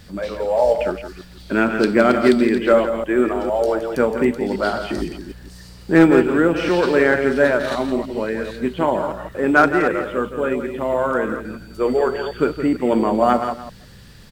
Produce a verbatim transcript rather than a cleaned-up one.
I made a little altar. And I said, God, give me a job to do, and I'll always tell people about you. And it was real shortly after that, I'm going to play a guitar. And I did. I started playing guitar, and the Lord just put people in my life